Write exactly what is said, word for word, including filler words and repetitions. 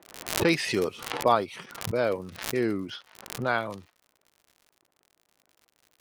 Teithiwr, baich, fewn, huws, pnawn.